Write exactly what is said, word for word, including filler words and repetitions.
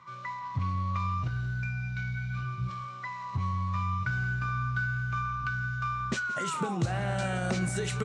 Ich bin Lance, ich bin